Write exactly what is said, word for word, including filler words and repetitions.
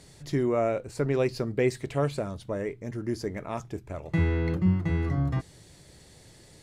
to uh, simulate some bass guitar sounds by introducing an octave pedal.